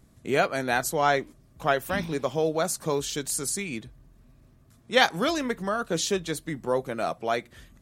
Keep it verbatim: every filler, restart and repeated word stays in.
Yep, and that's why, quite frankly, the whole West Coast should secede. Yeah, really, McMurica should just be broken up. Like,